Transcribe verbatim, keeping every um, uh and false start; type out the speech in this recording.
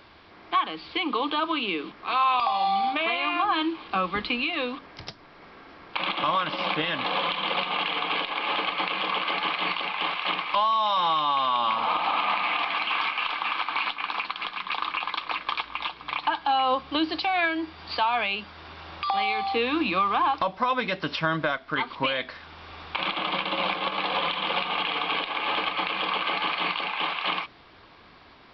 Not a single W. Oh, man. Player one, over to you. I want to spin. Oh. Uh-oh, lose a turn. Sorry. Player two, you're up. I'll probably get the turn back pretty I'll quick. Spin.